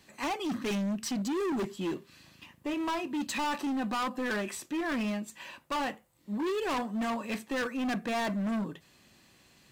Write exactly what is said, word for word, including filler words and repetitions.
anything to do with you. They might be talking about their experience, but we don't know if they're in a bad mood.